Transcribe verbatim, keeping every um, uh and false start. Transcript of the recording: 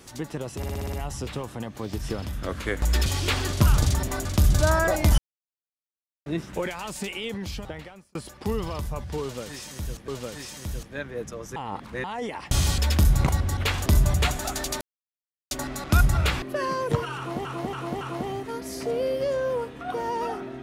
Bitte das erste Tor von der Position. Okay. Nein! Oder hast du eben schon dein ganzes Pulver verpulvert? Das Pulver. Das werden wir jetzt auch sehen. Ah, ah ja.